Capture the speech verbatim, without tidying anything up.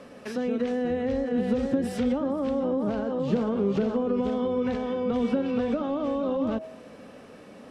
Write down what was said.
سیر زلف سیاهت جان به قربان نازل نگاه